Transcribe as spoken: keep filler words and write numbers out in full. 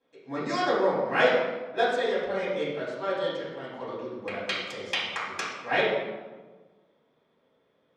when you're in a room, right? Let's say you're playing Apex Legends, you're playing Call of Duty, whatever the case is, right?